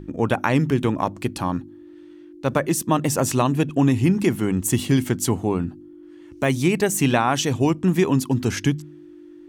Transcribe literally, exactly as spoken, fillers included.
oder Einbildung abgetan. Dabei ist man es als Landwirt ohnehin gewöhnt, sich Hilfe zu holen. Bei jeder Silage holten wir uns Unterstützung.